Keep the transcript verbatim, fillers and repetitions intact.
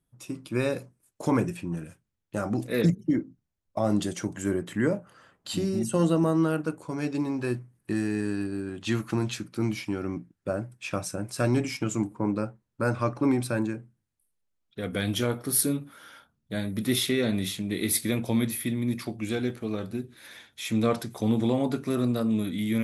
Romantik ve komedi filmleri. Yani bu Evet. üçü anca çok güzel üretiliyor. Hı Ki hı. son zamanlarda komedinin de e, cıvkının çıktığını düşünüyorum ben şahsen. Sen ne düşünüyorsun bu konuda? Ben haklı mıyım sence? Ya bence haklısın. Yani bir de şey, yani şimdi eskiden komedi filmini çok güzel yapıyorlardı. Şimdi artık konu bulamadıklarından mı, iyi